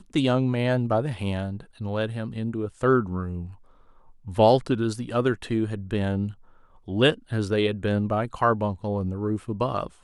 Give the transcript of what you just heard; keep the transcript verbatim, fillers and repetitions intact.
took the young man by the hand and led him into a third room, vaulted as the other two had been, lit as they had been by carbuncle in the roof above.